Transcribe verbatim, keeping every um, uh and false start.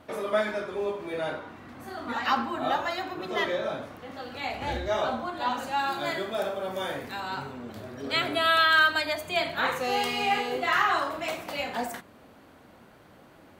Selama kita temu pembinaan. Abun, lama yang pembinaan. Betul ke? Abun lah. Jumlah ramai-ramai. Nyahnya Majestin. Asik. Dah, make claim.